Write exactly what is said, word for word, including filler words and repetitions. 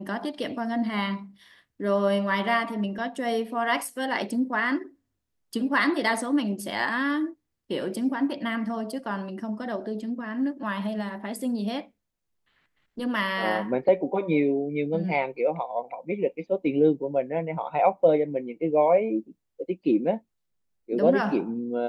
có tiết kiệm qua ngân hàng. Rồi ngoài ra thì mình có trade forex với lại chứng khoán. Chứng khoán thì đa số mình sẽ kiểu chứng khoán Việt Nam thôi, chứ còn mình không có đầu tư chứng khoán nước ngoài hay là phái sinh gì hết. Nhưng Ờ, mà mình thấy cũng có nhiều nhiều ngân ừ, hàng kiểu họ họ biết được cái số tiền lương của mình á, nên họ hay offer cho mình những cái gói tiết kiệm á, kiểu đúng gói tiết rồi. kiệm